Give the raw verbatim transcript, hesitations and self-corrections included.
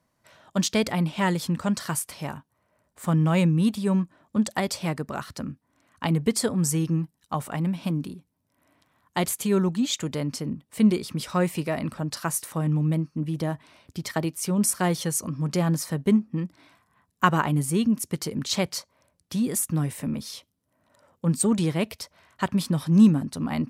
und stellt einen herrlichen Kontrast her. Von neuem Medium und althergebrachtem. Eine Bitte um Segen auf einem Handy. Als Theologiestudentin finde ich mich häufiger in kontrastvollen Momenten wieder, die Traditionsreiches und Modernes verbinden, aber eine Segensbitte im Chat, die ist neu für mich. Und so direkt hat mich noch niemand um einen